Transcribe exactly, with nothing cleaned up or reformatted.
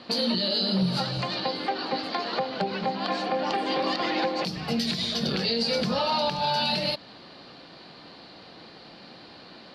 to love. Raise your voice.